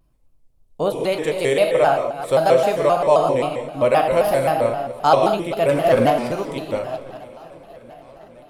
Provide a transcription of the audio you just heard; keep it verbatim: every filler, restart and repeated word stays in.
ਉਸ ਦੇ ਚਚੇਰੇ ਭਰਾ ਸਦਾਸ਼ਿਵਰਾਓ ਨੇ ਮਰਾਠਾ ਸੈਨਾ ਦਾ ਆਧੁਨਿਕੀਕਰਨ ਕਰਨਾ ਸ਼ੁਰੂ ਕੀਤਾ।